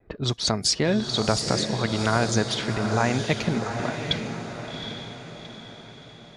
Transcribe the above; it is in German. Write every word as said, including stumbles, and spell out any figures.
substanziell, sodass das Original selbst für den Laien erkennbar bleibt.